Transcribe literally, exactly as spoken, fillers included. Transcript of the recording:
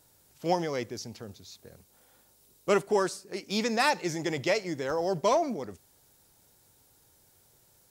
formulate this in terms of spin. But of course, even that isn't going to get you there, or Bohm would have.